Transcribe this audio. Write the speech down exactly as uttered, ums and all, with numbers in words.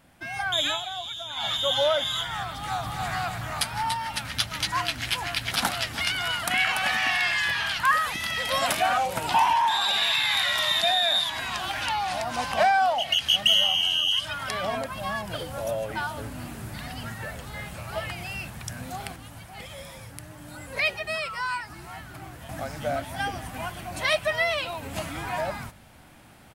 Go, boys. Take a knee, guys. On your back. Take a knee.